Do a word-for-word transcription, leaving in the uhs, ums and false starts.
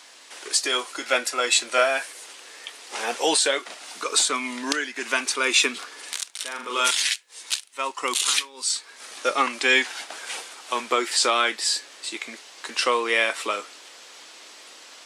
but still good ventilation there. And also got some really good ventilation down below. Velcro panels that undo on both sides, so you can control the airflow.